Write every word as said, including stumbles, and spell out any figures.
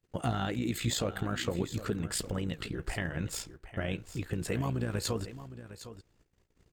uh, if you saw a commercial, you couldn't explain it to your parents, right? You couldn't say, "Mom and Dad, I saw this."